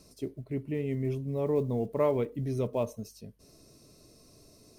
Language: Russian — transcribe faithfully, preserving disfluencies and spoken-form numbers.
укреплению международного права и безопасности.